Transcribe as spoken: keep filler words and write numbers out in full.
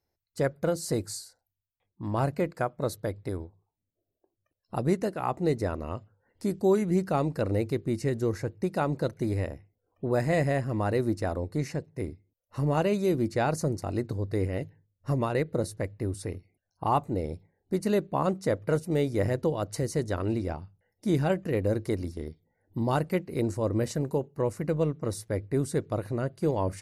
Chapter six, market کا perspective. ابھی تک آپ نے جانا کہ کوئی بھی کام کرنے کے پیچھے جو شکتی کام کرتی ہے وہ ہے ہمارے وچاروں کی شکتی۔ ہمارے یہ وچار سنچالت ہوتے ہیں ہمارے پرسپیکٹیو سے۔ آپ نے پچھلے پانچ چیپٹرز میں یہ تو اچھے سے جان لیا کہ ہر ٹریڈر کے لیے مارکیٹ انفارمیشن کو پروفیٹیبل پرسپیکٹیو سے پرکھنا کیوں آوشک